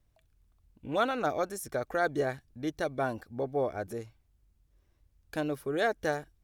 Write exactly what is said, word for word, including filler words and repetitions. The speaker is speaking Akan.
Nwana na ɔde sikakorabea data bank bɔbɔɔ ade. Kano Foriata